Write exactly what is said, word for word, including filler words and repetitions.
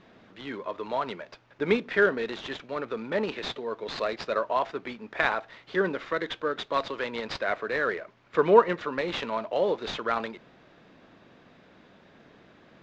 view of the monument. The Meade Pyramid is just one of the many historical sites that are off the beaten path here in the Fredericksburg, Spotsylvania, and Stafford area. For more information on all of the surrounding